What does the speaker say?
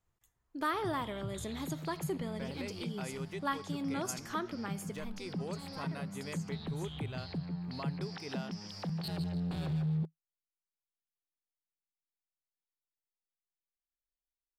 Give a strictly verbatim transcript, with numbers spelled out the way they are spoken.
Bilateralism has a flexibility and ease lacking in most compromise-dependent